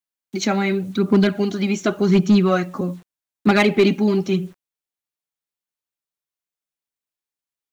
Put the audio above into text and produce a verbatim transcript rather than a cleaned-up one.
diciamo in, dal punto di vista positivo, ecco, magari per i punti.